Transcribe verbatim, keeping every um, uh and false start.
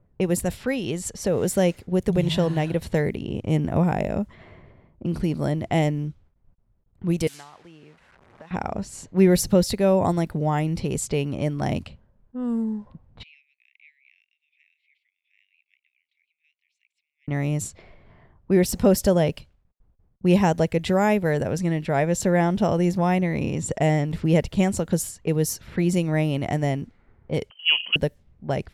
it was the freeze. So it was like with the wind chill yeah. negative thirty in Ohio, in Cleveland. And we did not leave the house. We were supposed to go on like wine tasting in like oh. We were supposed to like, we had like a driver that was going to drive us around to all these wineries, and we had to cancel because it was freezing rain, and then it the like